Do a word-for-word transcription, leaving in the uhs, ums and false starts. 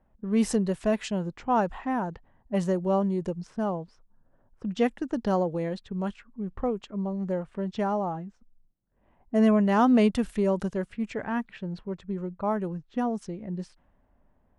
the recent defection of the tribe had, as they well knew themselves, subjected the Delawares to much reproach among their French allies, and they were now made to feel that their future actions were to be regarded with jealousy and dis